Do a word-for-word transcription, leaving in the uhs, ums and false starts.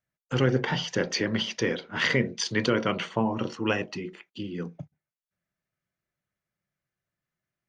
Yr oedd y pellter tua milltir, a chynt nid oedd ond ffordd wledig gul.